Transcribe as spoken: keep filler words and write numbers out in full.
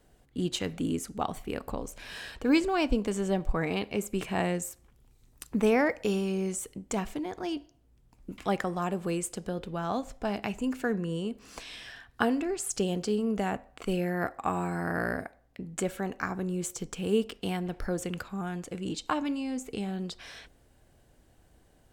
each of these wealth vehicles. The reason why I think this is important is because there is definitely like a lot of ways to build wealth, but I think for me, understanding that there are different avenues to take and the pros and cons of each avenues and